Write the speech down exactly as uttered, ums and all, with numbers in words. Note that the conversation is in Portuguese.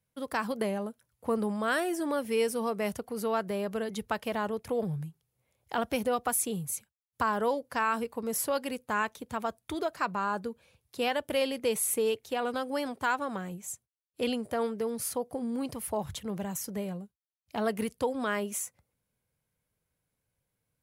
do carro dela, quando mais uma vez o Roberto acusou a Débora de paquerar outro homem. Ela perdeu a paciência, parou o carro e começou a gritar que estava tudo acabado, que era para ele descer, que ela não aguentava mais. Ele então deu um soco muito forte no braço dela. Ela gritou mais.